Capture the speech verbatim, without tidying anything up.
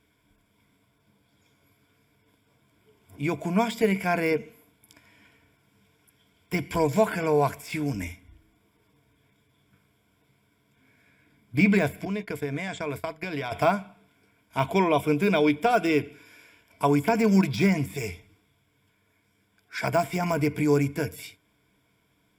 E o cunoaștere care te provoacă la o acțiune. Biblia spune că femeia și-a lăsat găleata acolo la fântână, a uitat de, a uitat de urgențe și a dat seama de priorități.